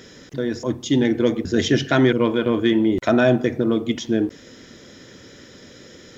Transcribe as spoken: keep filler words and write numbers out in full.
To jest odcinek drogi ze ścieżkami rowerowymi, kanałem technologicznym.